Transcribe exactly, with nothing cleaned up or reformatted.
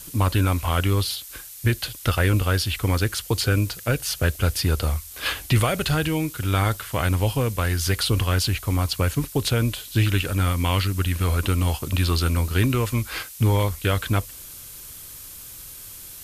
Martin Lampadius mit dreiunddreißig Komma sechs Prozent als Zweitplatzierter. Die Wahlbeteiligung lag vor einer Woche bei sechsunddreißig Komma fünfundzwanzig Prozent. Sicherlich eine Marge, über die wir heute noch in dieser Sendung reden dürfen. Nur ja knapp